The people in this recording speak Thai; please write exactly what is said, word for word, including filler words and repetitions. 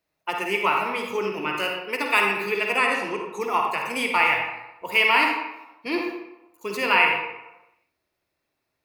อาจจะดีกว่าถ้าไม่มีคุณผมอาจจะไม่ต้องการเงินคืนแล้วก็ได้ถ้าสมมติคุณออกจากที่นี่ไปอ่ะโอเคไหมหึคุณชื่ออะไร